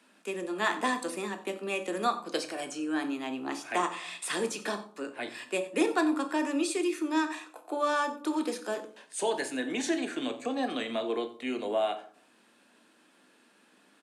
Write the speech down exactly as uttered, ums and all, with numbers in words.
てるのがダートせんはっぴゃくメートルの今年から ジーワン になりました、はい、サウジカップ、はい、で連覇のかかるミシュリフがここはどうですか？そうですね、ミシュリフの去年の今頃っていうのは